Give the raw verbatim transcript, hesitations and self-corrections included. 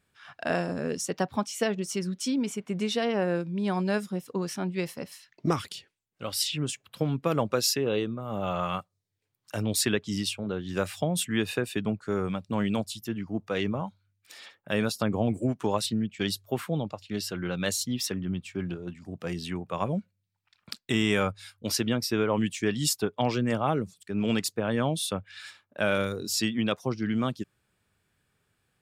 euh, cet apprentissage de ces outils, mais c'était déjà euh, mis en œuvre au sein du F F. Marc. Alors, si je ne me trompe pas, l'an passé, A E M A a annoncé l'acquisition d'Aviva France. L'U F F est donc euh, maintenant une entité du groupe A E M A. A E M A, c'est un grand groupe aux racines mutualistes profondes, en particulier celle de la Massif, celle de mutuelle de, du groupe Aesio auparavant. Et euh, on sait bien que ces valeurs mutualistes, en général, en tout cas de mon expérience, euh, c'est une approche de l'humain qui est